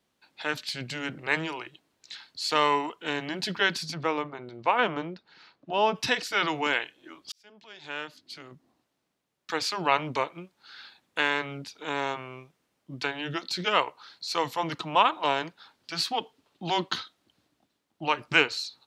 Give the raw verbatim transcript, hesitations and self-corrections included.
have to do it manually. So an integrated development environment, well, it takes that away. You simply have to press a run button, and um, then you're good to go. So from the command line, this would look like this.